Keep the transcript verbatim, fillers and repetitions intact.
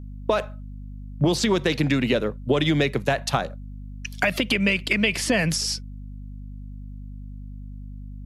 But we'll see what they can do together. What do you make of that tie-up? I think it make it makes sense.